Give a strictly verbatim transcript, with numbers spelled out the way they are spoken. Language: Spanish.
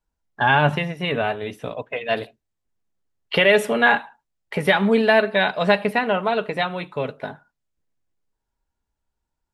Ah, sí, sí, sí, dale, listo. Ok, dale. ¿Quieres una que sea muy larga? O sea, que sea normal o que sea muy corta.